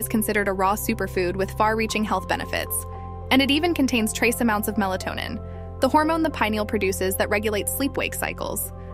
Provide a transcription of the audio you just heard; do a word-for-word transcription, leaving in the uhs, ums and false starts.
is considered a raw superfood with far-reaching health benefits, and it even contains trace amounts of melatonin, the hormone the pineal produces that regulates sleep-wake cycles.